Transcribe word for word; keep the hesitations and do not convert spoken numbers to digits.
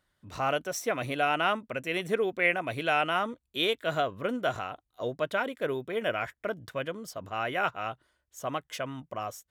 भारतस्य महिलानां प्रतिनिधिरूपेण महिलानाम् एकः वृन्दः औपचारिकरूपेण राष्ट्रध्वजं सभायाः समक्षं प्रास्तत्।